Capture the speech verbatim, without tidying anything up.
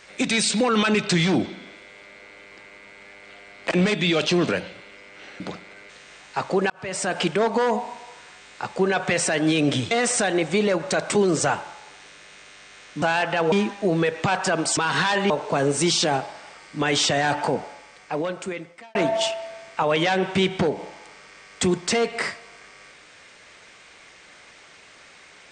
It is small money to you and maybe your children. Hakuna pesa kidogo, hakuna pesa nyingi. Pesa ni vile utatunza. Baada umepata mahali kuanzisha maisha yako. I want to encourage our young people to take